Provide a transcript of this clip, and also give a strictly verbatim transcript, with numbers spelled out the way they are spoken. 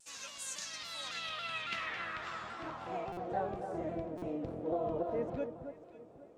It's good.